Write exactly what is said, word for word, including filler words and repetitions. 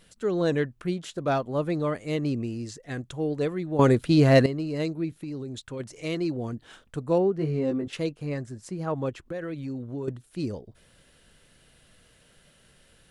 Mister Leonard preached about loving our enemies and told everyone if he had any angry feelings towards anyone to go to him and shake hands and see how much better you would feel.